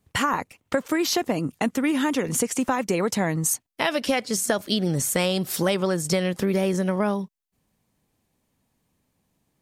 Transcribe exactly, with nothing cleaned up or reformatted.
Pack for free shipping and three sixty-five day returns. Ever catch yourself eating the same flavorless dinner three days in a row?